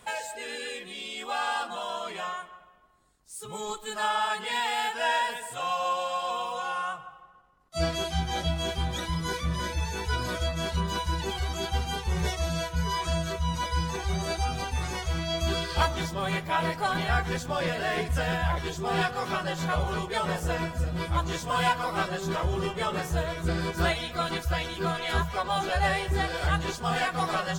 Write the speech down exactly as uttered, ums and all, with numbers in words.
Ty miła moja, smutna, niewesoła. A gdyż moje kare konie, a gdyż moje lejce, a gdyż moja kochaneczka, ulubione serce, a gdyż moja kochaneczka, ulubione serce. W stajni konie, w stajni konie, a w komorze lejce, a gdyż moja kochaneczka.